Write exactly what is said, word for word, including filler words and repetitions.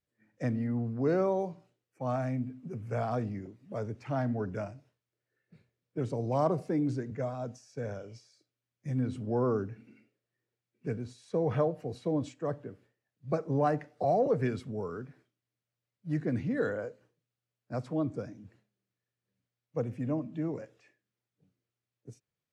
And you will find the value by the time we're done. There's a lot of things that God says in his word that is so helpful, so instructive. But like all of his word, you can hear it. That's one thing. But if you don't do it,